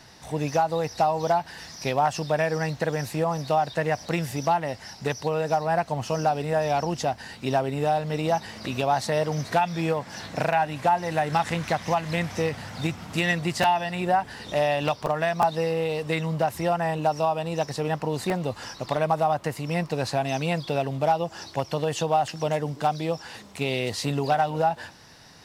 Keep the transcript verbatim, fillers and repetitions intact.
Adjudicado esta obra que va a suponer una intervención en dos arterias principales del pueblo de Carboneras, como son la avenida de Garrucha y la avenida de Almería, y que va a ser un cambio radical en la imagen que actualmente tienen dichas avenidas, eh, los problemas de, de inundaciones en las dos avenidas que se vienen produciendo, los problemas de abastecimiento, de saneamiento, de alumbrado, pues todo eso va a suponer un cambio que sin lugar a dudas